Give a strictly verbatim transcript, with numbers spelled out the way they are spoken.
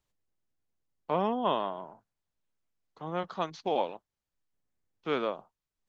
啊，刚才看错了，对的，